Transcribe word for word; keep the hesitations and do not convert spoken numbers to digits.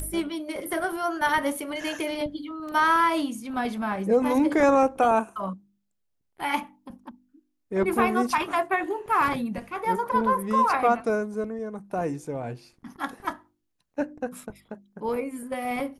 Esse menino, você não viu nada, esse menino é inteligente demais, demais, demais. Eu Não parece que nunca ele ia notar. só. É, Eu ele vai com vinte notar e vai perguntar ainda, cadê as eu outras com duas vinte e cordas? quatro anos eu não ia notar isso, eu acho. Pois é,